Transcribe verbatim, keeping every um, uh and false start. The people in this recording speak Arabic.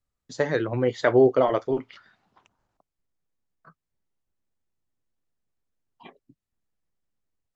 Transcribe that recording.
سهل اللي هم يكسبوه كده على طول.